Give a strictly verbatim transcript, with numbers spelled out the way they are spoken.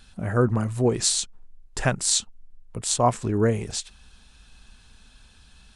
I heard my voice, tense, but softly raised.